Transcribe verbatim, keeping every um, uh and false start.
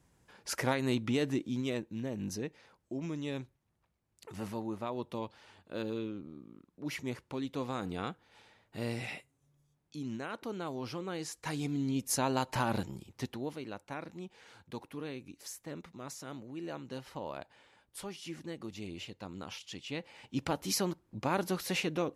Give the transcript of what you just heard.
skrajnej biedy i nie, nędzy, u mnie wywoływało to e, uśmiech politowania e, i na to nałożona jest tajemnica latarni, tytułowej latarni, do której wstęp ma sam William Dafoe. Coś dziwnego dzieje się tam na szczycie i Pattison bardzo chce się do,